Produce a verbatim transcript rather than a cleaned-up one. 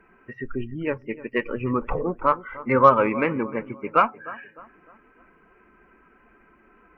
ce que je dis, hein, c'est peut-être, je me trompe, hein, l'erreur humaine, ne vous inquiétez pas.